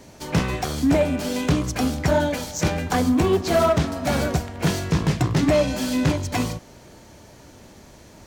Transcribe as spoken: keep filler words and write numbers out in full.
Maybe it's because I need your love. Maybe it's because